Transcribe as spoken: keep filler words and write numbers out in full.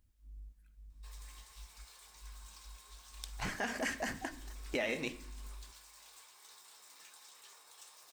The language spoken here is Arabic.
يا عيني.